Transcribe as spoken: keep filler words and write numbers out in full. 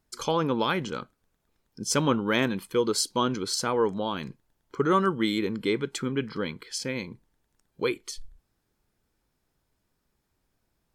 calling Elijah. And someone ran and filled a sponge with sour wine, put it on a reed, and gave it to him to drink, saying, "Wait."